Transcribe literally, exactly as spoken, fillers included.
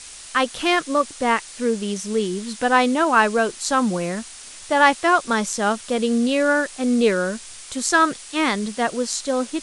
I can't look back through these leaves, but I know I wrote somewhere that I felt myself getting nearer and nearer to some end that was still hidden.